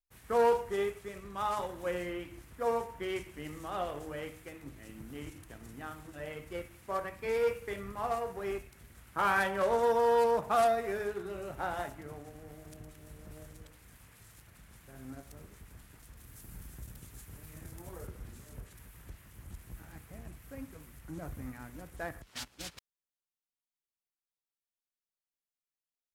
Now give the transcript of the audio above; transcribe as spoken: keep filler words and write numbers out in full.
So keep him awake, so keep him awake, and I need some young ladies for to keep him awake. Hi-yo, hi-yo, hi-yo. I can't think of nothing. I got that.